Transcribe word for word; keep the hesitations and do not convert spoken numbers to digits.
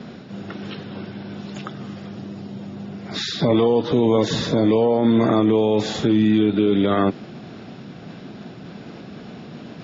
الصلاة والسلام على سيد الأنبياء